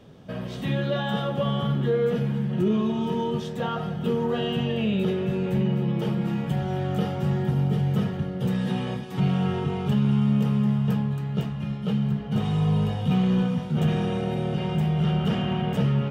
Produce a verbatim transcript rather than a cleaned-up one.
Still I wonder who stopped the rain.